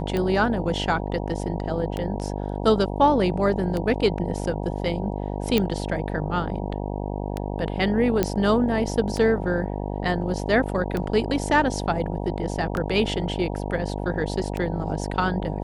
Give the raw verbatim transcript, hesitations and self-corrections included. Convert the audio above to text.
Juliana was shocked at this intelligence, though the folly more than the wickedness of the thing seemed to strike her mind. But Henry was no nice observer, and was therefore completely satisfied with the disapprobation she expressed for her sister-in-law's conduct.